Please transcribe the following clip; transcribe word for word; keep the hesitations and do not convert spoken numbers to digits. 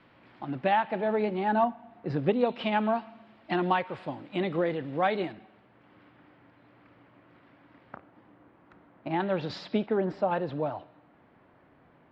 On the back of every Nano is a video camera and a microphone integrated right in. And there's a speaker inside as well.